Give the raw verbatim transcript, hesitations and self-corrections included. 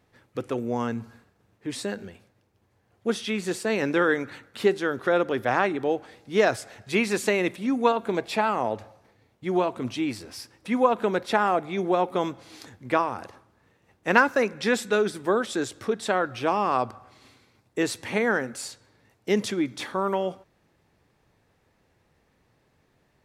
but the one who sent me. What's Jesus saying? Their kids are incredibly valuable. Yes, Jesus is saying if you welcome a child, you welcome Jesus. If you welcome a child, you welcome God. And I think just those verses puts our job as parents into eternal